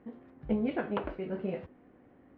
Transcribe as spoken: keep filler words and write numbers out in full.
And you don't need to be looking at